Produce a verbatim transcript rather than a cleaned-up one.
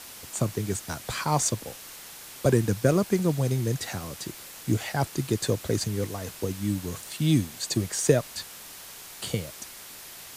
that something is not possible. But in developing a winning mentality, you have to get to a place in your life where you refuse to accept can't.